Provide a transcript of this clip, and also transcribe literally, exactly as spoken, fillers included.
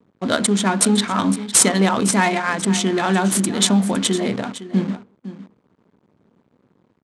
的，就是要经常闲聊一下呀，就是聊聊自己的生活之类的。嗯嗯。